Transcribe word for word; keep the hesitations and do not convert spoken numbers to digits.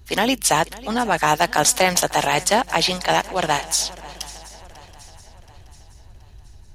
finalitzat una vegada que els trens d'aterratge hagin quedat guardats.